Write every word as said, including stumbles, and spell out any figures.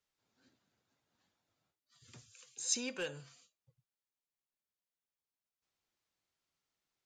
sieben